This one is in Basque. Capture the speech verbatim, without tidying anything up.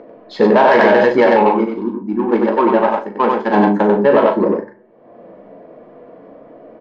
Sendagai garestiago horiekin diru gehiago irabazteko esperantza dute batzuek.